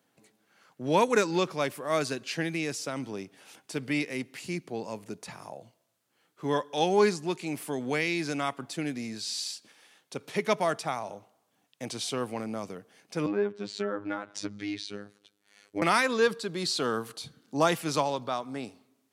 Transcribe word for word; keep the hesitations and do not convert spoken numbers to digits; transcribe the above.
What would it look like for us at Trinity Assembly to be a people of the towel, who are always looking for ways and opportunities to pick up our towel and to serve one another, to live to serve, not to be served. When I live to be served, life is all about me.